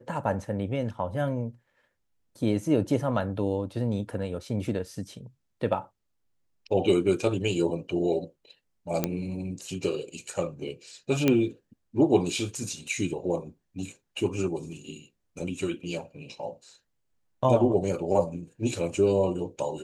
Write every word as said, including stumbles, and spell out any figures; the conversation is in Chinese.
大阪城里面好像也是有介绍蛮多，就是你可能有兴趣的事情，对吧？哦，对对，它里面有很多蛮值得一看的。但是如果你是自己去的话，你就日文你能力就一定要很好。那如果哦，没有的话，你你可能就要有导游